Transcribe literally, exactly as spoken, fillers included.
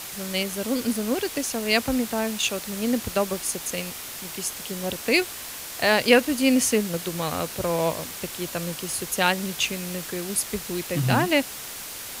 в неї зануритися, але я пам'ятаю, що от мені не подобався цей якийсь такий наратив. Я тоді не сильно думала про такі там якісь соціальні чинники, успіху і так uh-huh. далі.